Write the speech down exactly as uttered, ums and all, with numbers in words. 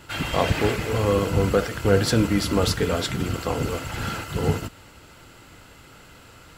आपको homeopathic medicine बीस मर्ज़ के इलाज के लिए बताऊंगा। तो